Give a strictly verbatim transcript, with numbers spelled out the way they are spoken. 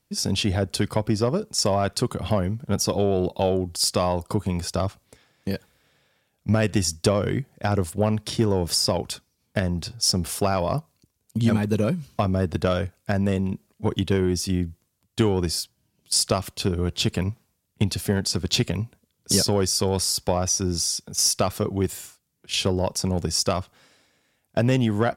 and she had two copies of it. So I took it home, and it's all old style cooking stuff. Yeah. Made this dough out of one kilo of salt and some flour. You and made the dough? I made the dough. And then what you do is you do all this stuff to a chicken, interference of a chicken, yep. soy sauce, spices, stuff it with shallots and all this stuff. And then you wrap